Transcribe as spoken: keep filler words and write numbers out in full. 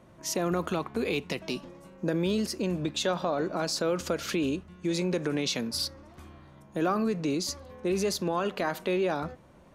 seven o'clock to eight thirty. The meals in Bhiksha Hall are served for free using the donations. Along with this, there is a small cafeteria